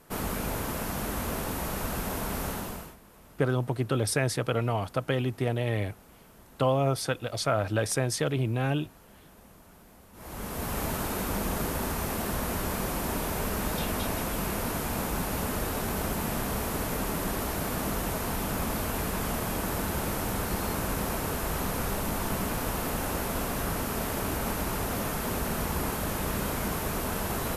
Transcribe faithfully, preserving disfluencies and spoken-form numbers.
Pierde un poquito la esencia, pero no, esta peli tiene toda, o sea, la esencia original.